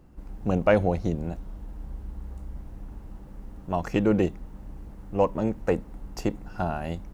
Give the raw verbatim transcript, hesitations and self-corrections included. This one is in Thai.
เหมือนไปหัวหินนะหมอคิดดูดิรถมันติดชิบหาย